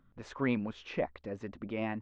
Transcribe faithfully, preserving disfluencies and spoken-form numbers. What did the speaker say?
The scream was checked as it began.